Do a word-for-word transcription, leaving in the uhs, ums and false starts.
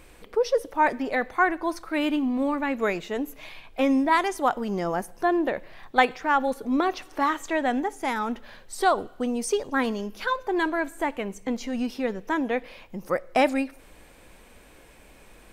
It pushes apart the air particles, creating more vibrations, and that is what we know as thunder. Light travels much faster than the sound, so when you see it lightning, count the number of seconds until you hear the thunder, and for every